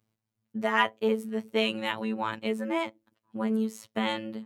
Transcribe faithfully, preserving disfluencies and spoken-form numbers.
that is the thing that we want, isn't it? When you spend